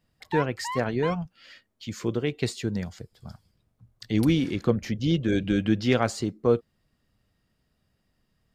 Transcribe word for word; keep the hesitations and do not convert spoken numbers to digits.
facteurs extérieurs qu'il faudrait questionner, en fait. Voilà. Et oui, et comme tu dis, de, de, de dire à ses potes